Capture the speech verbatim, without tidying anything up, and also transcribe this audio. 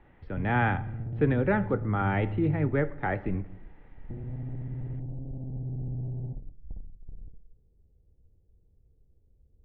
โซน่าเสนอร่างกฎหมายที่ให้เว็บขายสิน